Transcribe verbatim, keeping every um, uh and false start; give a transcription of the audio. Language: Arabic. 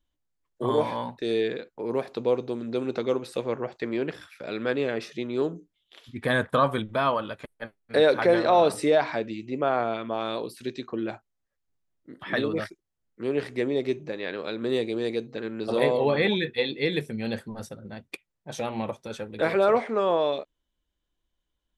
آه، ورُحت آه. ورُحت برضه من ضمن تجارب السفر، رُحت ميونخ في ألمانيا عشرين يوم. دي كانت travel بقى والّا كانت هي كان آه حاجة سياحة دي، دي مع مع أسرتي كلّها. م حلو ميونخ ده. ميونخ جميلة جدًا يعني، وألمانيا جميلة جدًا، طب إيه هو إيه النظام ال ال إيه اللي في ميونخ مثلًا هناك؟ عشان أنا ما رُحتهاش قبل كده إحنا بصراحة. رُحنا